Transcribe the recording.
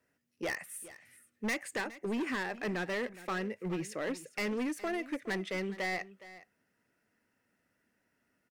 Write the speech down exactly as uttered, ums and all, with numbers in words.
Yes. Yes. Next up, Next we have we another, have another fun, fun resource, resource, and we just want to quick mention that